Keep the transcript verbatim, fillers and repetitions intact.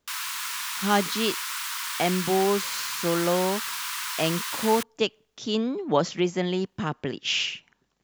Haji Ambo Sooloh and Ko Teck Kin was recently published